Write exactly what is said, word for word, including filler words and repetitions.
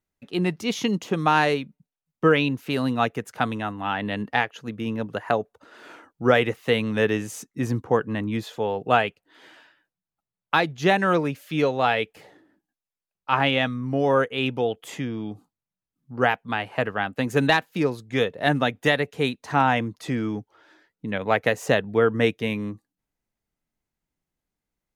in addition to my brain feeling like it's coming online and actually being able to help write a thing that is is important and useful, like I generally feel like I am more able to wrap my head around things, and that feels good, and like dedicate time to, you know, like I said, we're making